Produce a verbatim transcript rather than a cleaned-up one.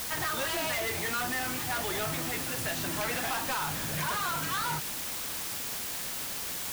Listen, babe, you're not Naomi Campbell. You're not being paid for the session. Hurry the fuck up. Oh, oh.